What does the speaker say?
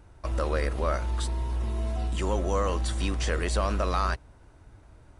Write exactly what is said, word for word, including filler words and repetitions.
The way it works. Your world's future is on the line.